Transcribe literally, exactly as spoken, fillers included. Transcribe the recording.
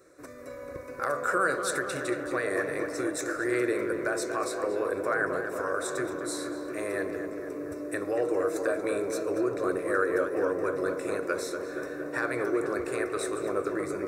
Our current strategic plan includes creating the best possible environment for our students, and in Waldorf that means a woodland area or a woodland campus. Having a woodland campus was one of the reasons